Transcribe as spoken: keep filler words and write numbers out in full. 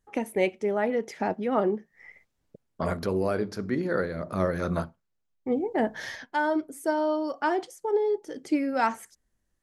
podcast, Nick. Delighted to have you on. I'm delighted to be here, Ariadna. Yeah. Um, so I just wanted to ask